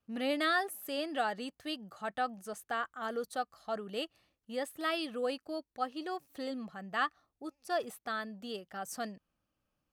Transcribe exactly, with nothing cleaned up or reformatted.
मृणाल सेन र ऋत्विक घटक जस्ता आलोचकहरूले यसलाई रोयको पहिलो फिल्मभन्दा उच्च स्थान दिएका छन्।